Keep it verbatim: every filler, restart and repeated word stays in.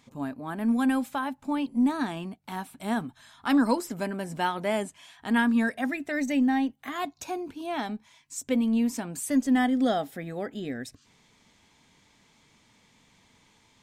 point one and one oh five point nine F M. I'm your host, Venomous Valdez, and I'm here every Thursday night at ten p.m. spinning you some Cincinnati love for your ears.